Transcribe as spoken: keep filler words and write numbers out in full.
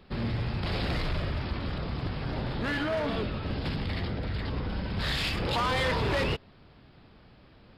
Reload! Fire stick!